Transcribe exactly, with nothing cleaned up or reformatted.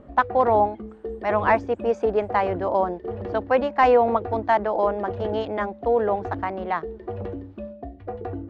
Takurong, merong R C P C din tayo doon. So pwede kayong magpunta doon, maghingi ng tulong sa kanila.